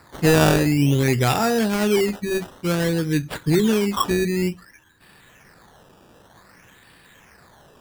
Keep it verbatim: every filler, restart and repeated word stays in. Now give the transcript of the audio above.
Ein Regal habe ich jetzt für eine Vitrine entschieden.